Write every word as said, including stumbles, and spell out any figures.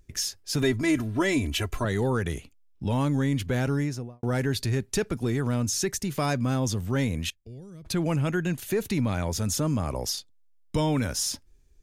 so they've made range a priority. Long-range batteries allow riders to hit typically around sixty-five miles of range or up to one hundred fifty miles on some models. Bonus: